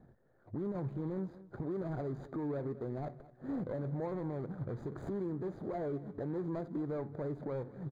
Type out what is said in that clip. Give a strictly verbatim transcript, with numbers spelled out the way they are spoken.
We know humans, we know how they screw everything up. And if more of them are, are succeeding this way, then this must be the place where